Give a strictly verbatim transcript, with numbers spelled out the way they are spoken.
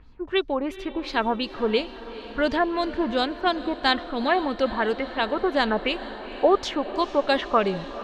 পরিস্থিতি স্বাভাবিক হলে প্রধানমন্ত্রী জনসনকে তাঁর সময় মতো ভারতে স্বাগত জানাতে ঔৎসুক্য প্রকাশ করেন।